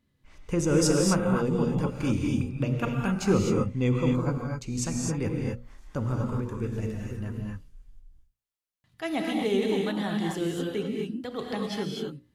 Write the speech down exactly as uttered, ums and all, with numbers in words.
Thế giới sẽ đối mặt với một thập kỷ đánh cắp tăng trưởng nếu không có các chính sách quyết liệt. Tổng hợp của biên tập viên Đài tiếng nói Việt Nam. Các nhà kinh tế của Ngân hàng Thế giới ước tính tốc độ tăng trưởng